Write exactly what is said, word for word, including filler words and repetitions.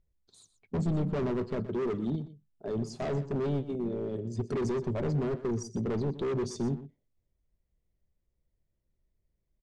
O Vinícola Nova que abriu ali, aí eles fazem também, é, eles representam várias marcas do Brasil todo, assim.